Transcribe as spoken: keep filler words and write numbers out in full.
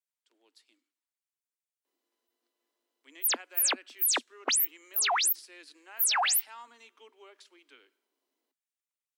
towards him. We need to have that attitude of spiritual humility that says no matter how many good works we do,